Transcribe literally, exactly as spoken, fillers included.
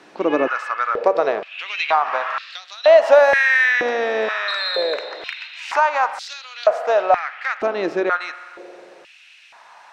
Ancora per la testa per Pataneo. Gioco di gambe. Catanese! sei a zero Stella. Catanese realizza.